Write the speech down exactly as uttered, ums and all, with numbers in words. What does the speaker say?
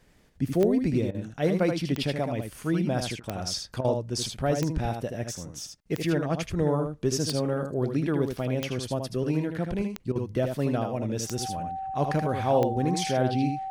Before we begin, I invite you to check out my free masterclass called The Surprising Path to Excellence. If you're an entrepreneur, business owner, or leader with financial responsibility in your company, you'll definitely not want to miss this one. I'll cover how a winning strategy